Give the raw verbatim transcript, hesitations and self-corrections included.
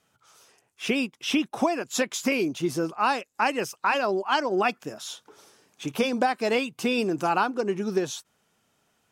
She she quit at sixteen. She says, I, I just I don't I don't like this. She came back at eighteen and thought, I'm going to do this